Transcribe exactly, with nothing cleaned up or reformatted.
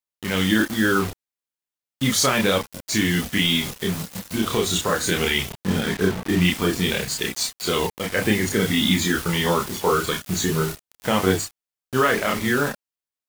you know, you're you're you've signed up to be in the closest proximity in any place in the United States. So, like, I think it's going to be easier for New York as far as like consumer confidence. You're right. Out here,